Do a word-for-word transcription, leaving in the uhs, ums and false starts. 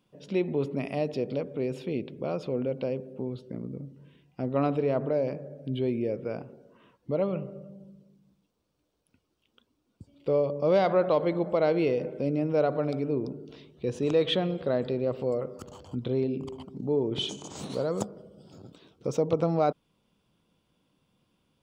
Slip boost ને H એટલે press fit, બરાબર, શોલ્ડર ટાઈપ બુસ્ટ ને બધું આ ગણતરી આપણે જોઈ ગયા હતા, બરાબર. તો હવે આપણે ટોપિક ઉપર આવીએ તો એની અંદર આપણને કીધું કે selection criteria four drill bush, બરાબર. તો સૌપ્રથમ વાત